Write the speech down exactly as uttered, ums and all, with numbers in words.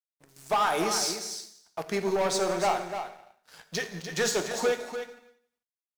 vice of people who are serving God. Just a quick